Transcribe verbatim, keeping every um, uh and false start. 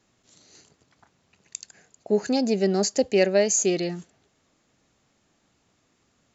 кухня девяносто первая серия